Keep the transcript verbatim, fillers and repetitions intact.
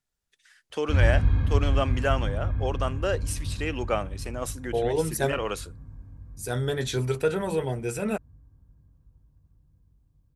Torino'ya, Torino'dan Milano'ya, oradan da İsviçre'ye, Lugano'ya. Seni asıl götürmek Oğlum istediğim yer sen orası. sen beni çıldırtacaksın o zaman desene.